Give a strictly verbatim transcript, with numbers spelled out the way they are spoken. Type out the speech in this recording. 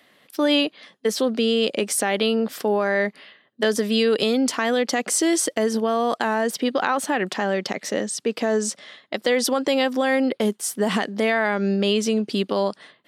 Hopefully, this will be exciting for those of you in Tyler, Texas, as well as people outside of Tyler, Texas, because if there's one thing I've learned, it's that there are amazing people